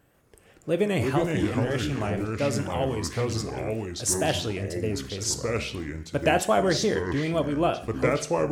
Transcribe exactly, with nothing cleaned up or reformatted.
Living a healthy and nourishing life doesn't always come easy, especially in today's crazy world. But that's why we're here, doing what we love. But that's why